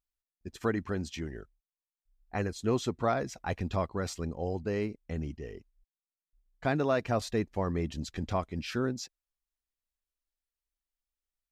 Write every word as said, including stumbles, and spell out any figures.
It's Freddie Prinze Junior And it's no surprise I can talk wrestling all day, any day. Kind of like how State Farm agents can talk insurance